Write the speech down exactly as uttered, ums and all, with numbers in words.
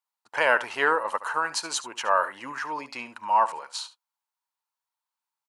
Prepare to hear of occurrences which are usually deemed marvelous.